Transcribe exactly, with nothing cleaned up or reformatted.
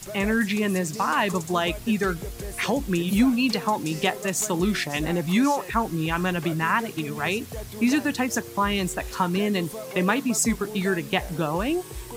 energy and this vibe of like, either help me, you need to help me get this solution. And if you don't help me, I'm going to be mad at you, right? These are the types of clients that come in and they might be super eager to get going,